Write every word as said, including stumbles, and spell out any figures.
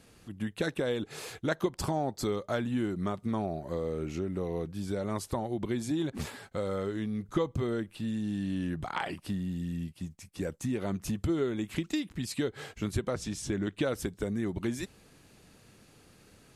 du K K L. La COP trente a lieu maintenant, euh, je le disais à l'instant, au Brésil. Euh, une COP qui, bah, qui, qui, qui attire un petit peu les critiques, puisque je ne sais pas si c'est le cas cette année au Brésil.